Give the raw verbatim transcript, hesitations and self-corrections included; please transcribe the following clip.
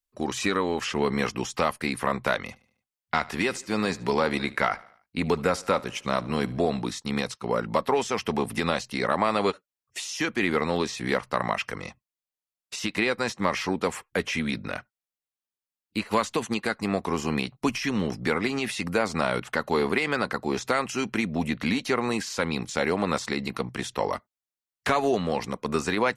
курсировавшего между Ставкой и фронтами. Ответственность была велика, ибо достаточно одной бомбы с немецкого «Альбатроса», чтобы в династии Романовых все перевернулось вверх тормашками. Секретность маршрутов очевидна. И Хвостов никак не мог разуметь, почему в Берлине всегда знают, в какое время на какую станцию прибудет литерный с самим царем и наследником престола. Кого можно подозревать